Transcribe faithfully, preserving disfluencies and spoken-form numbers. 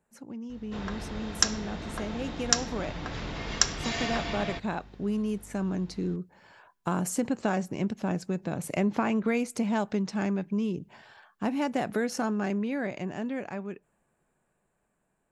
That's what we need. We need nurse. We need someone not to say, hey, get over it. Suck it up, buttercup. We need someone to uh, sympathize and empathize with us and find grace to help in time of need. I've had that verse on my mirror, and under it, I would